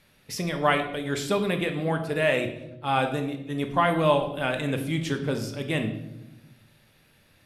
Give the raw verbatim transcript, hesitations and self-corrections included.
it right, but you're still going to get more today uh, than, than you probably will uh, in the future, because, again,